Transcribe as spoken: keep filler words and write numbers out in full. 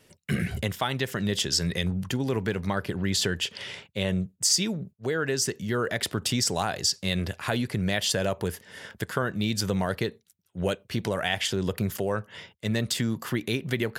and find different niches and, and do a little bit of market research and see where it is that your expertise lies and how you can match that up with the current needs of the market, what people are actually looking for, and then to create video